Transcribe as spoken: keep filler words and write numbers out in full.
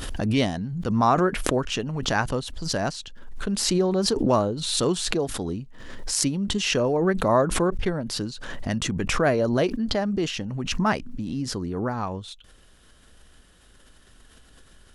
Again, the moderate fortune which Athos possessed, concealed as it was so skilfully, seemed to show a regard for appearances and to betray a latent ambition which might be easily aroused.